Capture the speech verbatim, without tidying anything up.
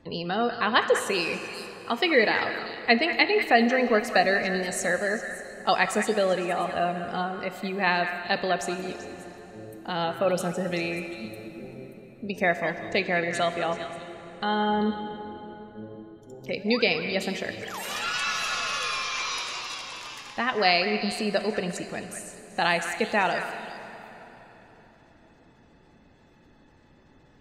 An emote? I'll have to see. I'll figure it out. I think I think Fendrink works better in this server. Oh, accessibility, y'all. Um, um, if you have epilepsy, uh, photosensitivity, be careful. Take care of yourself, y'all. Um, okay, new game. Yes, I'm sure. That way, you can see the opening sequence that I skipped out of.